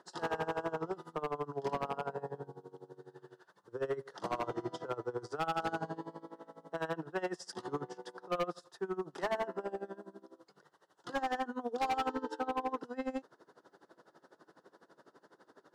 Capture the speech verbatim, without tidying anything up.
telephone wire. They caught each other's eye, and they scooched close together. Then one told the